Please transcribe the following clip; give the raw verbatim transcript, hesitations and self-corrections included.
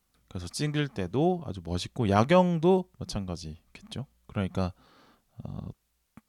그래서 찍을 때도 아주 멋있고 야경도 마찬가지겠죠. 그러니까 어,